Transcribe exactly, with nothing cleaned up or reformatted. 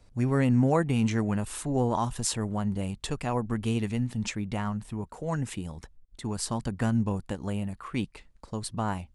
We were in more danger when a fool officer one day took our brigade of infantry down through a cornfield to assault a gunboat that lay in a creek close by.